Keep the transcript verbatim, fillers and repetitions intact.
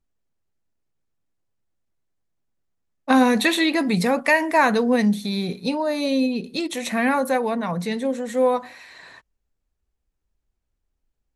呃，这是一个比较尴尬的问题，因为一直缠绕在我脑间，就是说，